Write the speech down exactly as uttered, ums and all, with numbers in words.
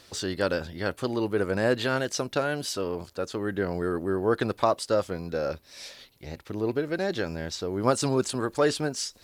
So you gotta you gotta put a little bit of an edge on it sometimes. So that's what we're doing. We were we were working the pop stuff, and uh, you had to put a little bit of an edge on there. So we went some with some replacements.